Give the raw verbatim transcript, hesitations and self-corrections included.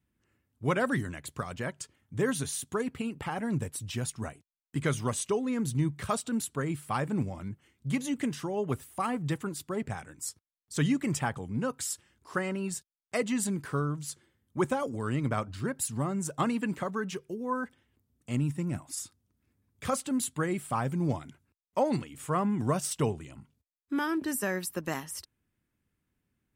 Whatever your next project, there's a spray paint pattern that's just right. Because Rust-Oleum's new Custom Spray five in one gives you control with five different spray patterns. So you can tackle nooks, crannies, edges, and curves without worrying about drips, runs, uneven coverage, or anything else. Custom Spray five in one. Only from Rust-Oleum. Mom deserves the best.